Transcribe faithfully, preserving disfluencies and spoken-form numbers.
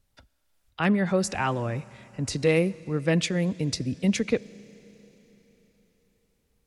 I'm your host, Alloy, and today we're venturing into the intricate